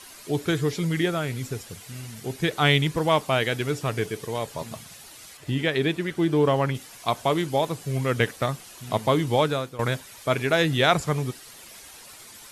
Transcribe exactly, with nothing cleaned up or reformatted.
ਉੱਥੇ social media ਦਾ ਆਏ ਨਹੀਂ ਸਿਸਟਮ, ਉੱਥੇ ਆਏ ਨਹੀਂ ਪ੍ਰਭਾਵ ਪਾਏਗਾ ਜਿਵੇਂ ਸਾਡੇ 'ਤੇ ਪ੍ਰਭਾਵ ਪਾਤਾ। ਠੀਕ ਹੈ, ਇਹਦੇ 'ਚ ਵੀ ਕੋਈ ਦੋ ਰਾਵਾਂ ਨਹੀਂ, ਆਪਾਂ ਵੀ ਬਹੁਤ ਫੋਨ ਅਡਿਕਟ ਆ, ਆਪਾਂ ਵੀ ਬਹੁਤ ਜ਼ਿਆਦਾ ਚਲਾਉਣੇ ਆ, ਪਰ ਜਿਹੜਾ ਇਹ ਯਾਰ ਸਾਨੂੰ